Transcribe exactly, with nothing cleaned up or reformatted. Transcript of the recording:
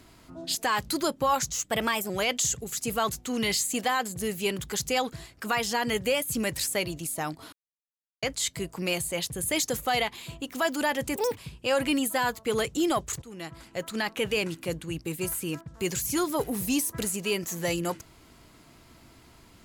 Está tudo a postos para mais um Edge, o Festival de Tunas Cidade de Viana do Castelo, que vai já na décima terceira edição. Edge, que começa esta sexta-feira e que vai durar até... é organizado pela Inoportuna, a tuna académica do I P V C. Pedro Silva, o vice-presidente da Inoportuna,